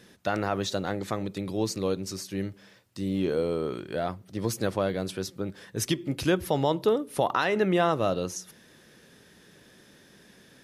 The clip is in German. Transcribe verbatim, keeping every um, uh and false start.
Dann habe ich dann angefangen, mit den großen Leuten zu streamen, die, äh, ja, die wussten ja vorher gar nicht, wer ich bin. Es gibt einen Clip von Monte, vor einem Jahr war das.